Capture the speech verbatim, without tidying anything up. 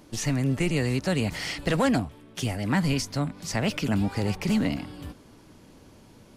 el cementerio de Vitoria. Pero bueno, que además de esto, ¿sabéis que la mujer escribe?